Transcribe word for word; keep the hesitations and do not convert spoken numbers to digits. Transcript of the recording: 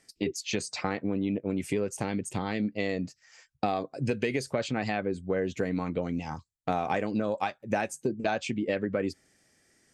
it's just time. When you when you feel it's time, it's time. And uh, the biggest question I have is, where's Draymond going now? Uh, I don't know. I that's the that should be everybody's